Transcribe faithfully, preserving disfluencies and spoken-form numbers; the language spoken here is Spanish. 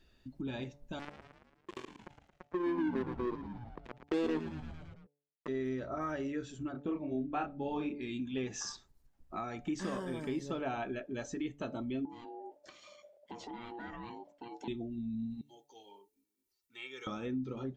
película esta. Eh, ay Dios, es un actor como un bad boy eh, inglés. Ah, el que hizo, ah, el que hizo la, la, la serie esta también. Tiene un moco negro adentro. Ay,